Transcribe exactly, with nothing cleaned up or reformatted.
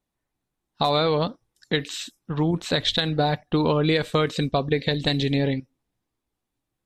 However, its roots extend back to early efforts in public health engineering.